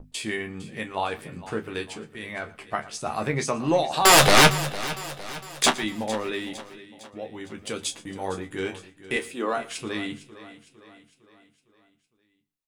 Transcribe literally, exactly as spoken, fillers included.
tune in life and privilege of being able to practice that. I think it's a lot harder to be morally what we would judge to be morally good if you're actually